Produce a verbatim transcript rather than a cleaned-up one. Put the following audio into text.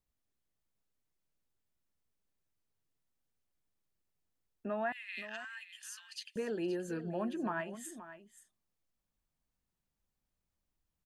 Não é? Ai, que sorte, que beleza, bom demais.